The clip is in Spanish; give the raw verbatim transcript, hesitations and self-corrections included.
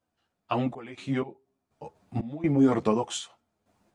a un colegio muy, muy ortodoxo.